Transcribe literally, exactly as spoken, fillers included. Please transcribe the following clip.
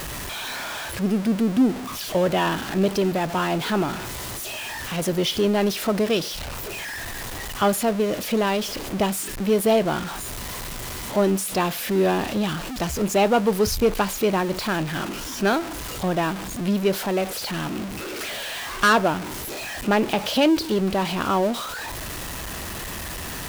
du, du, du, du, du oder mit dem verbalen Hammer. Also wir stehen da nicht vor Gericht. Außer wir vielleicht, dass wir selber uns dafür, ja, dass uns selber bewusst wird, was wir da getan haben, ne? Oder wie wir verletzt haben. Aber man erkennt eben daher auch,